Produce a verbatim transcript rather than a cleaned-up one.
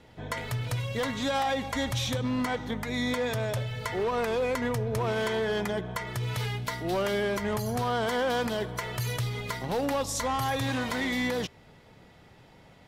يا الجاي تتشمت بيا ويني وينك ويني وينك هو الصاير بيا